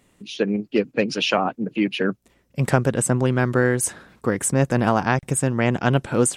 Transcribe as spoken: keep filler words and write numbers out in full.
and give things a shot in the future. Incumbent Assembly members Greg Smith and Ella Atkinson ran unopposed